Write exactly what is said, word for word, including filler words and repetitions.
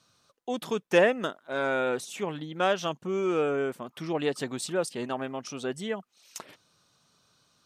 Autre thème, heu, sur l'image un peu, heu, enfin toujours lié à Thiago Silva, parce qu'il y a énormément de choses à dire.